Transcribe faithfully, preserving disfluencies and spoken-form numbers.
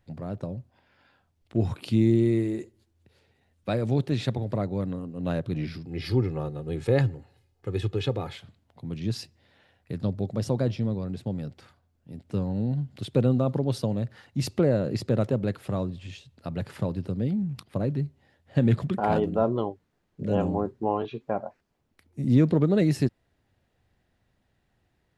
comprar e tal. Porque vai, eu vou deixar para comprar agora na, na época de ju- em julho, na- na- no inverno, para ver se o preço abaixa. Como eu disse, ele tá um pouco mais salgadinho agora nesse momento. Então, tô esperando dar uma promoção, né? Espe- esperar até a Black Friday, a Black Friday também, Friday, é meio complicado, né? Ainda não. Ainda É não. muito longe, cara. E o problema não é isso.